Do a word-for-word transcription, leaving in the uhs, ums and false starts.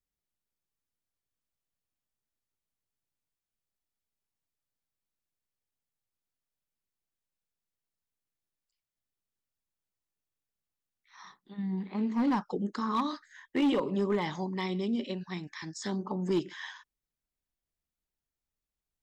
Ừm, em thấy là cũng có. Ví dụ như là hôm nay nếu như em hoàn thành xong công việc